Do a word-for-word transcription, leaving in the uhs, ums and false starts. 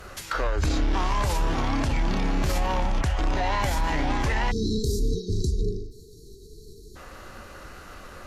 Cause I want you to know that I am ready.